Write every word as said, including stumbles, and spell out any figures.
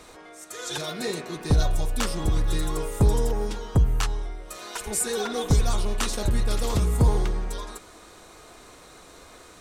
J'ai jamais écouté la prof, toujours été au fond. J'pensais au nom de l'argent qui chapita dans le fond.